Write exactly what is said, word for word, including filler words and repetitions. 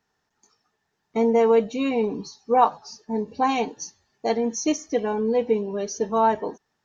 And there were dunes, rocks and plants that insisted on living where survival